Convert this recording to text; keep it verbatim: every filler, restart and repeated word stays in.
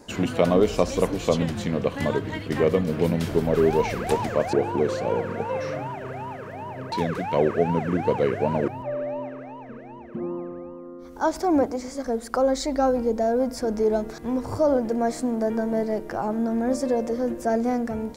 სულისთანავე სასწრაფო სამედიცინო დახმარებითი ბრიგადა მუგონო მდგომარეობაში მყოფი პაციენტს საავადმყოფოში. პაციენტი დაუყოვნებლივ გადაიყვანა. ათორმეტის შესახებ სკოლაში გავიგე და ვიცოდი, რომ მხოლოდ მაშინ უნდა და მე ამ ნომერზე, როდესაც ძალიან გამიჩნდა.